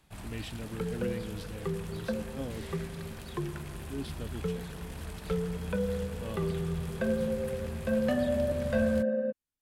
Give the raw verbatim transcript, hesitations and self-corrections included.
Information number, everything was there. It was like, oh, okay. Just double check. Uh,